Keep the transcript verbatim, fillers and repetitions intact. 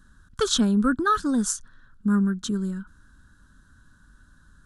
"The chambered nautilus," murmured Julia.